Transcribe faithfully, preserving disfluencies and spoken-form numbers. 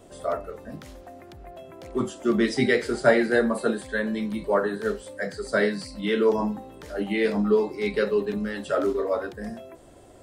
Start करते हैं। कुछ जो बेसिक एक्सरसाइज है मसल स्ट्रेंथनिंग की, क्वाड्रिसेप्स एक्सरसाइज, ये लोग हम ये हम लोग एक या दो दिन में चालू करवा देते हैं।